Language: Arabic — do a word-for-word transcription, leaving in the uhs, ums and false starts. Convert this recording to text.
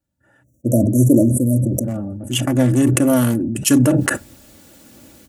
بتاع بقية الألفينات وكده، مفيش حاجة غير كده بتشدك؟